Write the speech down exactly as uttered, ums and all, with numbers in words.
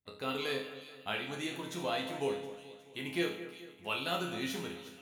സർക്കാരിലെ അഴിമതിയെക്കുറിച്ച് വായിക്കുമ്പോൾ എനിക്ക് വല്ലാതെ ദേഷ്യം വരും.